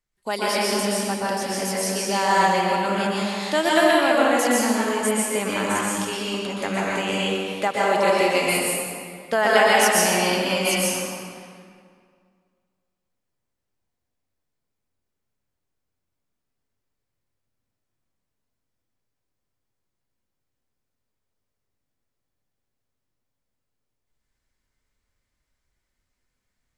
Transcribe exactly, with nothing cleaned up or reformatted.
cuáles son los impactos en la sociedad, economía, todo lo nuevo relacionado a este tema, así que completamente te apoyo, tienes toda la razón en eso.